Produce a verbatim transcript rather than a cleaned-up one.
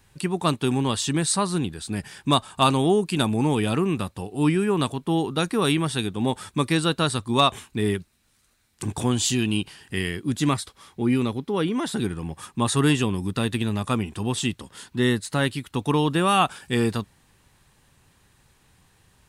規模感というものは示さずにですね、まあ、あの大きなものをやるんだというようなことだけは言いましたけれども、まあ、経済対策は、えー今週に、えー、打ちますというようなことは言いましたけれども、まあ、それ以上の具体的な中身に乏しいと。で、伝え聞くところでは、えー、た